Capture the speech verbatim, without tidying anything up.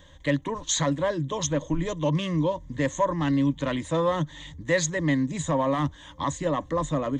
que el Tour saldrá el dos de julio, domingo, de forma neutralizada desde Mendizabala hacia la Plaza de la Virgen.